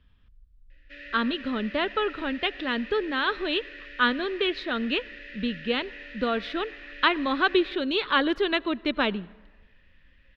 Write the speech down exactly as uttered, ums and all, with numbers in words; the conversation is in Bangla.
আমি ঘন্টার পর ঘন্টা ক্লান্ত না হয়ে আনন্দের সঙ্গে বিজ্ঞান, দর্শন আর মহাবিশ্ব নিয়ে আলোচনা করতে পারি।